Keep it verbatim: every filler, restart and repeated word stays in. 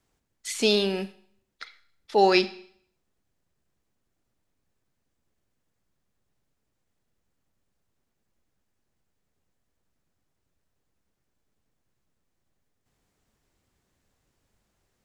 Sim, foi.